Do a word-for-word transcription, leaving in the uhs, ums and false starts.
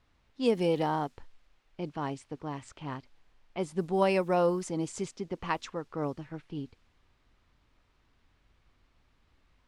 "Give it up," advised the Glass Cat, as the boy arose and assisted the Patchwork Girl to her feet.